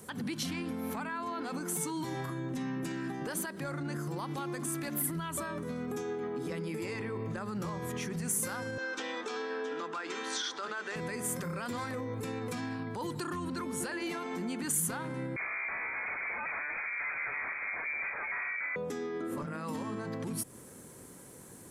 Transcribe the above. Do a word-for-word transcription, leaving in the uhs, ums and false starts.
От бичей фараоновых слуг до саперных лопаток спецназа я не верю давно в чудеса, но боюсь, что над этой страною поутру вдруг зальет небеса. Фараон отпустил